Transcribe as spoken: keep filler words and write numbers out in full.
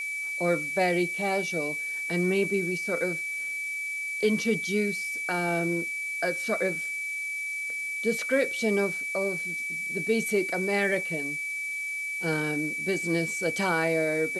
or very casual, and maybe we sort of introduce um, a sort of description of, of the basic American um, business attire,